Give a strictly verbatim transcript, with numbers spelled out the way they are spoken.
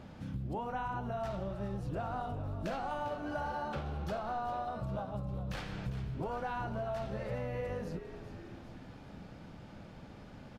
What I love is love, love, love, love, love. What I love is